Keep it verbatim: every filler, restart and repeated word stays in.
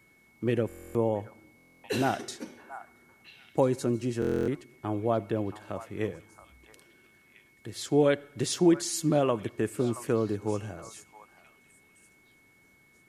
made of pure nut, pour it on Jesus' feet, and wipe them with her hair. The sweet, the sweet smell of the perfume filled the whole house.